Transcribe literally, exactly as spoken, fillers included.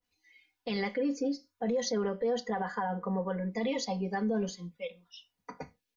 En la crisis, varios europeos trabajaban como voluntarios ayudando a los enfermos.